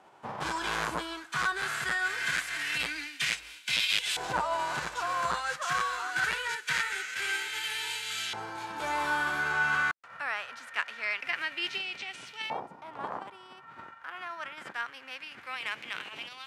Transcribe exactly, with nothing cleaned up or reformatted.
Alright, I just got here and I got my V J H S sweats and my hoodie. I don't know what it is about me. Maybe growing up and not having a lot